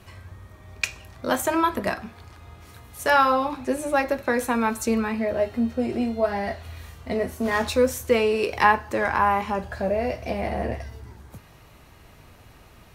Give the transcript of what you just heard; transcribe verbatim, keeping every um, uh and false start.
less than a month ago. So this is like the first time I've seen my hair like completely wet in its natural state after I had cut it, and